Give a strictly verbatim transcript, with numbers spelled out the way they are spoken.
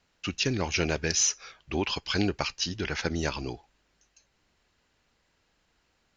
soutiennent leur jeune abbesse, d'autres prennent le parti de la famille Arnaud.